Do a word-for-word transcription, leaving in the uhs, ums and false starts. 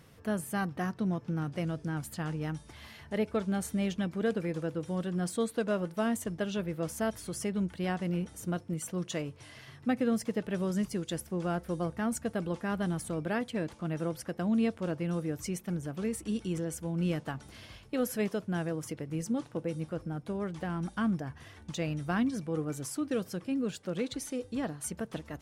за датумот на Денот на Австралија. Рекордна снежна бура доведува до вонредна состојба во дваесет држави во САД со седум пријавени смртни случаи. Македонските превозници учествуваат во балканската блокада на сообраќајот кон Европската унија поради новиот систем за влез и излез во унијата. И во светот на велосипедизмот, победникот на Tour Down Under, Джейн Вајн, зборува за судирот со кенгур што речиси ја расипа трката.